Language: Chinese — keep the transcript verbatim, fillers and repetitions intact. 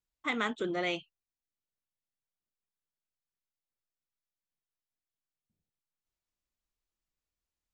还蛮准的嘞。